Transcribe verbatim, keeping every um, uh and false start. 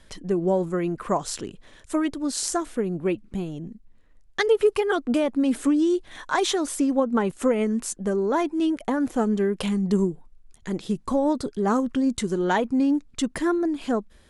the Wolverine crossly, for it was suffering great pain. "And if you cannot get me free, I shall see what my friends, the lightning and thunder, can do." And he called loudly to the lightning to come and help.